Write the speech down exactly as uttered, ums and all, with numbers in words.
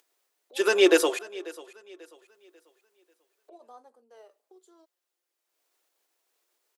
시드니에 대해서 혹시... 어 나는 근데 호주